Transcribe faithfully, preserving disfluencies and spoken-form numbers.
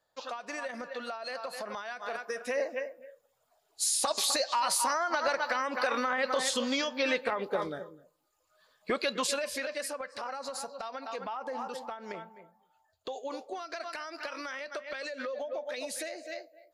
कादरी रहमतुल्लाह अलैह तो फरमाया करते थे, सबसे आसान अगर काम करना है तो सुन्नियों के लिए काम करना है, क्योंकि दूसरे फिरके सब अठारह सौ सत्तावन के बाद है हिंदुस्तान में, तो उनको अगर काम करना है तो पहले लोगों को कहीं से